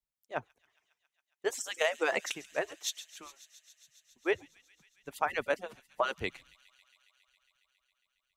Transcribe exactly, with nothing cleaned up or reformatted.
yeah, this is a game where I actually managed to win the final battle on a pig.